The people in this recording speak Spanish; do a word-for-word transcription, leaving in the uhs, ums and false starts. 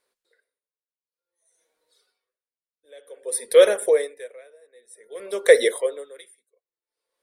La compositora fue enterrada en el segundo callejón honorífico.